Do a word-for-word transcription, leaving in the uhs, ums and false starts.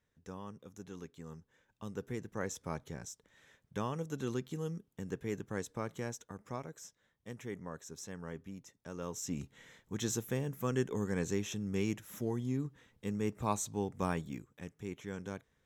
Dawn of the Deliculum on the Pay the Price podcast. Dawn of the Deliculum and the Pay the Price podcast are products and trademarks of Samurai Beat, L L C, which is a fan-funded organization made for you and made possible by you at patreon dot com